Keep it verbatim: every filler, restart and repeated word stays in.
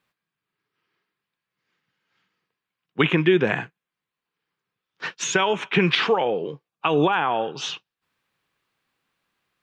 We can do that. Self-control allows